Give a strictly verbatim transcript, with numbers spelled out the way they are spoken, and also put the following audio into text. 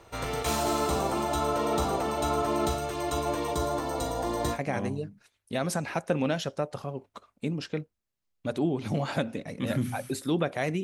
حاجه اه. عاديه. يعني مثلا حتى المناقشه بتاعه التخرج، ايه المشكله؟ ما تقول هو حد يعني اسلوبك عادي.